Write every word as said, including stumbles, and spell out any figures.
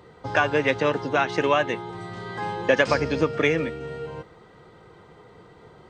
का ग, ज्याच्यावर तुझा आशीर्वाद आहे, ज्याच्या पाठी तुझं प्रेम आहे,